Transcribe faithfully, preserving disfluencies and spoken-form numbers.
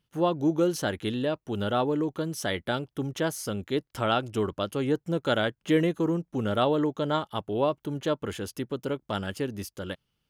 वा गूगल सारकिल्या पुनरावलोकन साइटांक तुमच्या संकेतथळाक जोडपाचो यत्न करात जेणे करून पुनरावलोकनां आपोआप तुमच्या प्रशस्तीपत्रक पानाचेर दिसतले.